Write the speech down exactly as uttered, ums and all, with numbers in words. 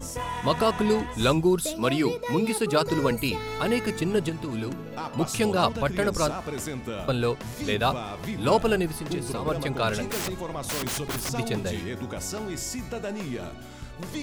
మకాకులు, langurs మరియు ముంగిస జాతులు వంటి అనేక చిన్న జంతువులు ముఖ్యంగా పట్టణ ప్రాంతంలో లేదా లోపల నివసించే సామర్థ్యం కారణంగా చెందాయి.